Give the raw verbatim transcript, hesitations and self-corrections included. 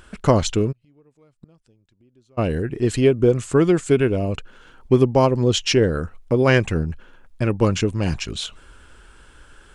costume, he would have left nothing to be desired if he had been further fitted out with a bottomless chair, a lantern, and a bunch of matches.